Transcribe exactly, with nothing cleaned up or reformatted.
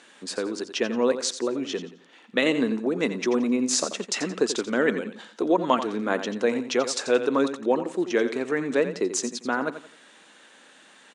and so was a general explosion, men and women joining in such a tempest of merriment that one might have imagined they had just heard the most wonderful joke ever invented since man...